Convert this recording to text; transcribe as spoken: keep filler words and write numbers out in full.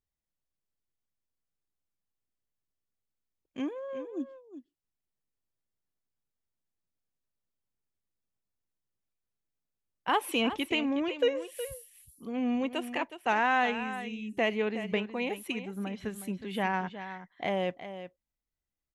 Hum. Assim, aqui tem muitas, muitas capitais e interiores bem conhecidos, mas assim, tu já é,